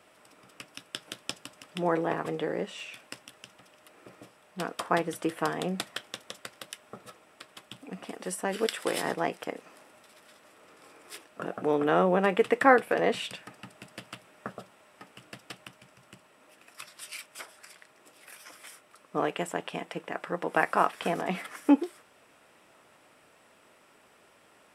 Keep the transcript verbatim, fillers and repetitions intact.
more lavenderish, not quite as defined. I can't decide which way I like it, but we'll know when I get the card finished. Well, I guess I can't take that purple back off, can I?